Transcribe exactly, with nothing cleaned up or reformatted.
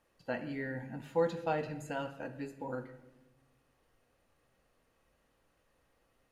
that year and fortified himself at Visborg.